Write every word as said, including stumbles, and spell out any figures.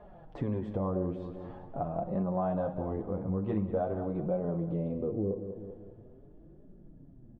two new starters uh, in the lineup, and we're, and we're getting better. We get better every game, but we're